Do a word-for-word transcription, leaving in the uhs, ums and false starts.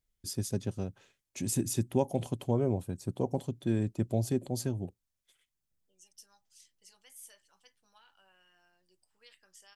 C'est, c'est-à-dire, euh, tu- c'est c'est toi contre toi-même, en fait. C'est toi contre tes, tes pensées et ton cerveau. Exactement. Parce qu'en fait, ça- en fait, pour moi, euh, de courir comme ça,